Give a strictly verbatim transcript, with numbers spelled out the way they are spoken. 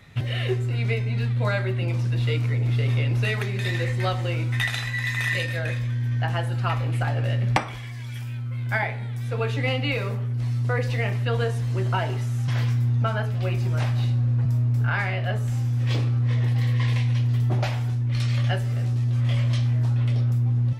So you, you just pour everything into the shaker and you shake it. And today we're using this lovely shaker that has the top inside of it. All right, so what you're gonna do, first you're gonna fill this with ice. Mom, that's way too much. All right, that's, that's good.